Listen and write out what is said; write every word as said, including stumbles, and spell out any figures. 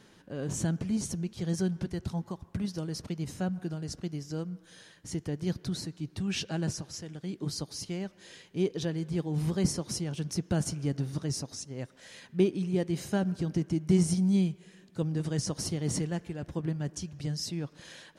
euh, simpliste, mais qui résonne peut-être encore plus dans l'esprit des femmes que dans l'esprit des hommes, c'est-à-dire tout ce qui touche à la sorcellerie, aux sorcières, et j'allais dire aux vraies sorcières. Je ne sais pas s'il y a de vraies sorcières, mais il y a des femmes qui ont été désignées comme de vraies sorcières, et c'est là que la problématique, bien sûr,